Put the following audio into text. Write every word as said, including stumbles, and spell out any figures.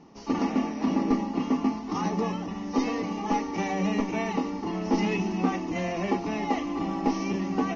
I will sing like David, sing like David.